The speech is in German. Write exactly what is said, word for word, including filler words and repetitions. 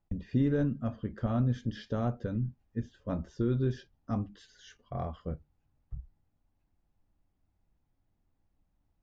In vielen afrikanischen Staaten ist Französisch Amtssprache.